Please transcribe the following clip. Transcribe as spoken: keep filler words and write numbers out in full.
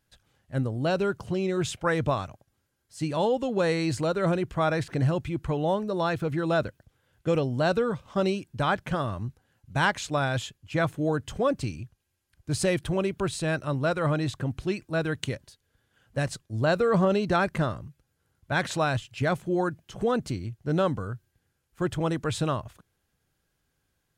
and the Leather Cleaner Spray Bottle. See all the ways Leather Honey products can help you prolong the life of your leather. Go to leatherhoney.com backslash Jeff Ward twenty to save twenty percent on Leather Honey's complete leather kit. That's leatherhoney.com backslash Jeff Ward twenty, the number, for twenty percent off.